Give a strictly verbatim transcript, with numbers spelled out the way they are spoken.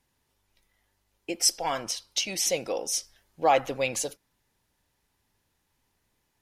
It spawned two singles: "Ride the Wings of..."